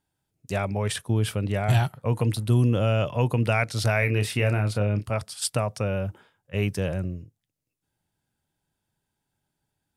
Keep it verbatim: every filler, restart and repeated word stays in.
ja, mooiste koers van het jaar. Ja. Ook om te doen, uh, ook om daar te zijn. Siena is een prachtige stad, uh, eten en